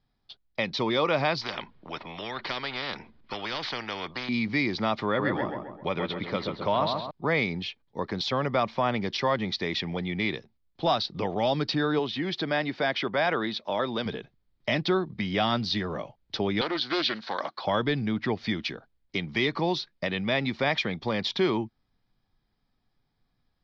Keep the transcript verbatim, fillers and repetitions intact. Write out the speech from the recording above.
And Toyota has them, with more coming in. But we also know a B E V is not for everyone, whether it's because of cost, range, or concern about finding a charging station when you need it. Plus, the raw materials used to manufacture batteries are limited. Enter Beyond Zero, Toyota's vision for a carbon-neutral future. In vehicles and in manufacturing plants, too,